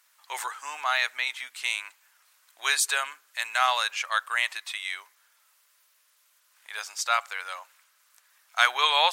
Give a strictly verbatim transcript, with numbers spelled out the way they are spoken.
over whom I have made you king. Wisdom and knowledge are granted to you. He doesn't stop there, though. I will also